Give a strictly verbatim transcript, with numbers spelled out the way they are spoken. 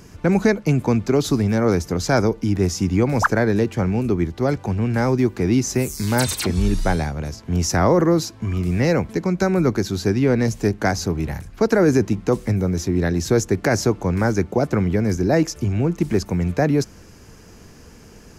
La mujer encontró su dinero destrozado y decidió mostrar el hecho al mundo virtual con un audio que dice más que mil palabras. Mis ahorros, mi dinero. Te contamos lo que sucedió en este caso viral. Fue a través de TikTok en donde se viralizó este caso con más de cuatro millones de likes y múltiples comentarios